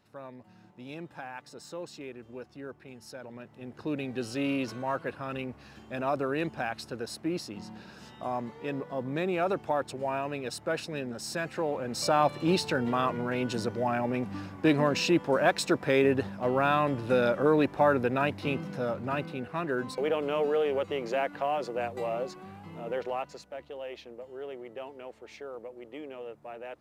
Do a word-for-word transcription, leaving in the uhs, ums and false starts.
from the impacts associated with European settlement, including disease, market hunting, and other impacts to the species. Um, in uh, many other parts of Wyoming, especially in the central and southeastern mountain ranges of Wyoming, bighorn sheep were extirpated around the early part of the nineteenth to nineteen hundreds. We don't know really what the exact cause of that was. Uh, there's lots of speculation, but really we don't know for sure. But we do know that by that